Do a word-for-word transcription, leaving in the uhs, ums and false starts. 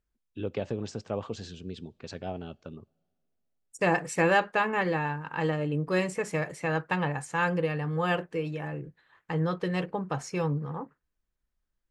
lo que hace con estos trabajos es eso mismo, que se acaban adaptando. sea, se adaptan a la, a la delincuencia, se, a- se adaptan a la sangre, a la muerte y al, al no tener compasión, ¿no?